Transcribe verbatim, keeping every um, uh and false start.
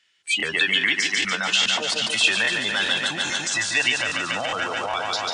Puis à deux mille huit, monarchie constitutionnelle, mais malgré tout, c'est véritablement le roi.